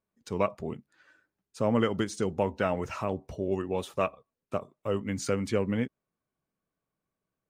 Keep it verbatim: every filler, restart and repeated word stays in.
till that point. So I'm a little bit still bogged down with how poor it was for that that opening seventy odd minutes.